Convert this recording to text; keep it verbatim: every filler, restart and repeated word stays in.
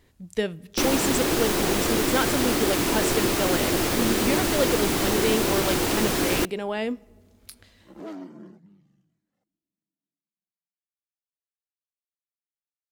the choices of political reasons, it's not something you like custom fill in. Do you ever feel like it was limiting or like kind of vague in a way?